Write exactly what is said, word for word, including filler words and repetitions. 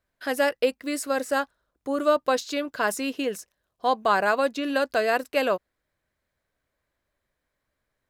हजार एकवीस वर्सा पूर्व पश्चीम खासी हिल्स हो बारावो जिल्लो तयार केलो.